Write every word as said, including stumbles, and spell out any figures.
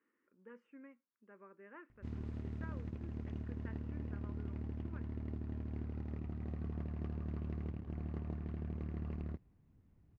d'assumer d'avoir des rêves, parce que c'est ça aussi, est-ce que tu assumes d'avoir de l'ambition? Est-ce